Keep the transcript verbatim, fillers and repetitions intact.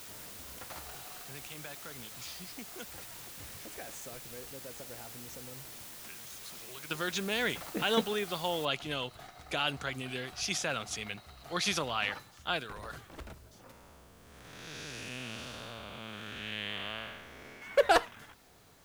And then came back pregnant. That's gotta suck, right? That that's ever happened to someone. Look at the Virgin Mary. I don't believe the whole, like, you know, God impregnated her. She sat on semen. Or she's a liar. Either or.